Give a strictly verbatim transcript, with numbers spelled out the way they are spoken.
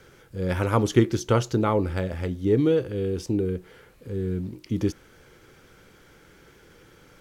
Uh, han har måske ikke det største navn her, herhjemme, uh, sådan, uh, uh, i det